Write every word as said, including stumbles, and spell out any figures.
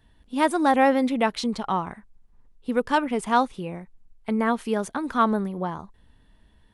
He has a letter of introduction to R. He recovered his health here, and now feels uncommonly well.